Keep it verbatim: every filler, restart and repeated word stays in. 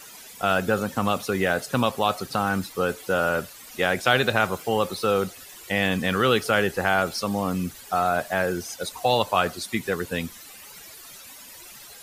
uh, doesn't come up. So yeah, it's come up lots of times, but uh, yeah, excited to have a full episode, and and really excited to have someone uh, as as qualified to speak to everything.